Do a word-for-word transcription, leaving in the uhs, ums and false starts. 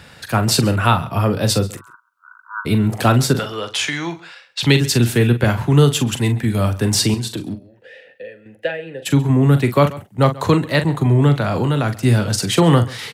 grænse, man har. Og altså en grænse, der hedder tyve smittetilfælde per hundrede tusind indbyggere den seneste uge. Der er enogtyve kommuner, det er godt nok kun atten kommuner, der er underlagt de her restriktioner.